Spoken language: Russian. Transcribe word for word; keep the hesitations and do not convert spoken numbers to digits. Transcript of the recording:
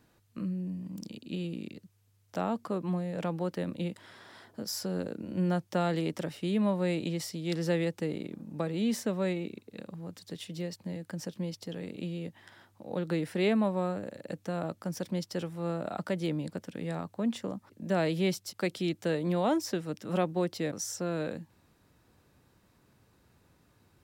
И так мы работаем и с Натальей Трофимовой, и с Елизаветой Борисовой, вот это чудесные концертмейстеры, и Ольга Ефремова, это концертмейстер в академии, которую я окончила. Да, есть какие-то нюансы вот в работе с